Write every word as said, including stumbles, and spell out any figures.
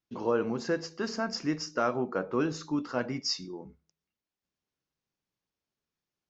Grólmusec tysac lět staru katolsku tradiciju.